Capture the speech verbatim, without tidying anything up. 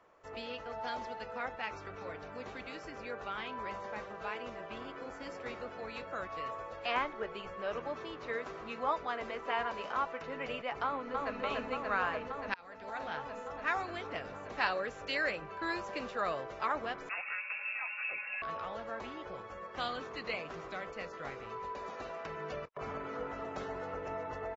This vehicle comes with a Carfax report, which reduces your buying risk by providing the vehicle's history before you purchase. And with these notable features, you won't want to miss out on the opportunity to own this amazing ride. Power door locks, power windows, power steering, cruise control. Our website on all of our vehicles. Call us today to start test driving.